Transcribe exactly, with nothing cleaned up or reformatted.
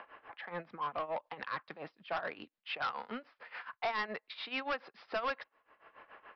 trans model and activist Jari Jones. And she was so excited